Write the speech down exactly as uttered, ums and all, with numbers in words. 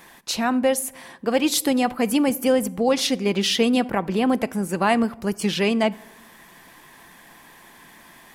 Чамберс говорит, что необходимо сделать больше для решения проблемы так называемых платежей на